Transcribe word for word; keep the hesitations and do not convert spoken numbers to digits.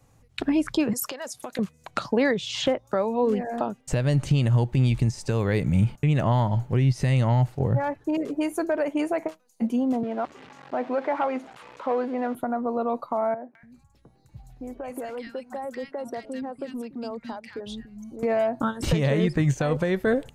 Oh, he's cute. His skin is fucking clear as shit, bro. Holy yeah. fuck. seventeen, hoping you can still rate me. I mean, aw. What are you saying aw for? Yeah, he, he's a bit of, he's like a demon, you know? Like, look at how he's posing in front of a little car. He's like, yeah, like, this guy, this guy definitely has like weak male captions. Yeah. Honestly, yeah, you think so, Paper?